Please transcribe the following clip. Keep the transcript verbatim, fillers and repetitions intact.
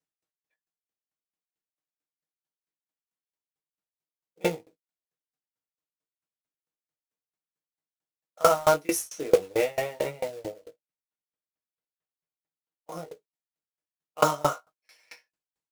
ええ。ああ、ですよね。ええ。はい。ああ。